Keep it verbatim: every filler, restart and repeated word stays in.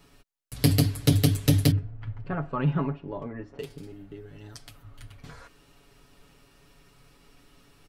It's kind of funny how much longer it's taking me to do right now.